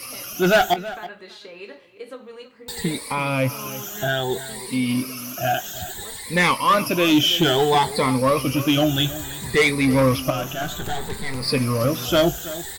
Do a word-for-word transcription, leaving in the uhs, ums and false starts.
Does that out of the shade? It's a really pretty T I L E S. Now, on today's show, Locked On Royals, which is the only daily Royals podcast about the Kansas City Royals. So,